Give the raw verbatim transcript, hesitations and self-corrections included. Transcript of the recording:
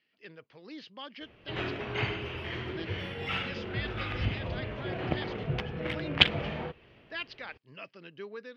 In the police budget, that's dismantling the anti-crime task force. That's got nothing to do with it